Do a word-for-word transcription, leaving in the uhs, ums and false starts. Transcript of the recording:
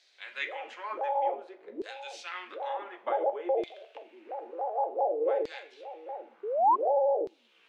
And I control the music and the sound only by waving my hands.